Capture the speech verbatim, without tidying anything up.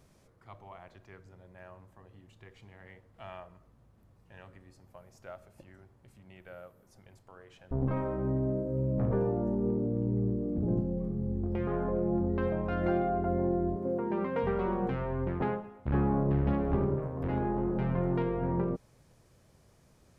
a couple adjectives and a noun from a huge dictionary, um, and it'll give you some funny stuff if you if you need uh, some inspiration.